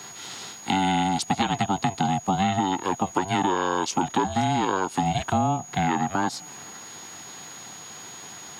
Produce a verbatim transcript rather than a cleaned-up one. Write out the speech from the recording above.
Eh, especialmente contento de poder acompañar a su alcalde, a Federico, que además